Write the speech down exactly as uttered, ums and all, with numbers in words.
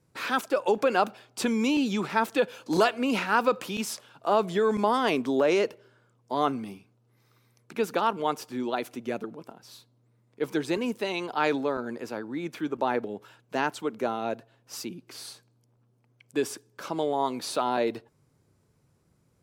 have to open up to me. You have to let me have a piece of your mind. Lay it on me. Because God wants to do life together with us. If there's anything I learn as I read through the Bible, that's what God seeks. This come alongside